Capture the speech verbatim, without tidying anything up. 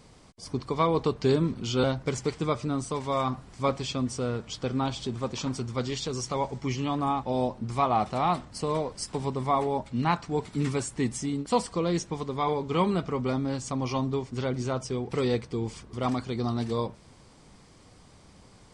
Skutkowało to tym, że perspektywa finansowa dwa tysiące czternasty do dwa tysiące dwudziestego została opóźniona o dwa lata, co spowodowało natłok inwestycji, co z kolei spowodowało ogromne problemy samorządów z realizacją projektów w ramach regionalnego